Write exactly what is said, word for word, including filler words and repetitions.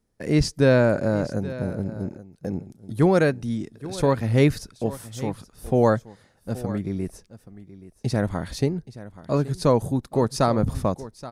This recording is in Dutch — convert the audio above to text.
is de, uh, is de een, een, een, een, een jongere die jongere zorgen heeft zorgen of heeft zorgt voor, voor een familielid, een familielid in zijn of haar gezin. Als ik het zo goed kort samen heb gevat.